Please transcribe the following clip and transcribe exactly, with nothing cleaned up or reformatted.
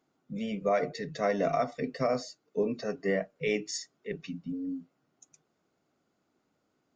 wie weite Teile Afrikas unter der Aids-Epidemie.